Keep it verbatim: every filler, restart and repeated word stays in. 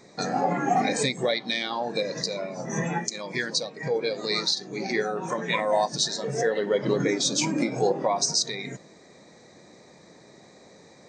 Uh, I think right now that, uh, you know, here in South Dakota at least, we hear from in our offices on a fairly regular basis from people across the state